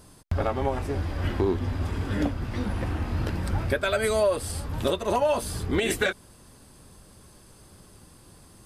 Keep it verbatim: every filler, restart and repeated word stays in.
Espérame, García. Uh. ¿Qué tal, amigos? Nosotros somos mister